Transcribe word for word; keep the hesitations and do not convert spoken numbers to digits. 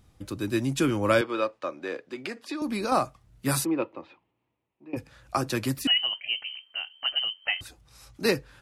で、で、日曜日もライブだったんで、で、月曜日が休みだったんですよ。で、あ、じゃあ月曜日で、